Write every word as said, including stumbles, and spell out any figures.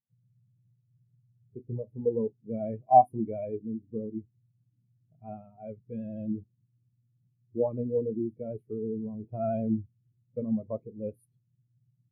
Picked him up from a local guy, awesome guy. His name's Brody. Uh, I've been wanting one of these guys for a really long time. It's been on my bucket list.